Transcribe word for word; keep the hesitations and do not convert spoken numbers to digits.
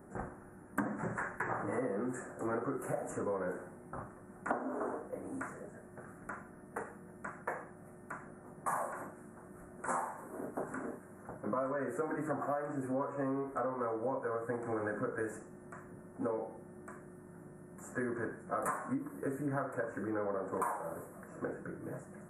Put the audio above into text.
And I'm going to put ketchup on it. And eat it. And by the way, if somebody from Heinz is watching, I don't know what they were thinking when they put this. No. Stupid. Uh, you, if you have ketchup, you know what I'm talking about. It just makes a big mess.